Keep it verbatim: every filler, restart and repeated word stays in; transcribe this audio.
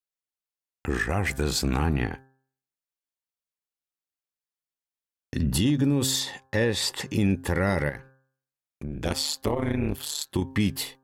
Жажда знания. Dignus est intrare. Достоин вступить.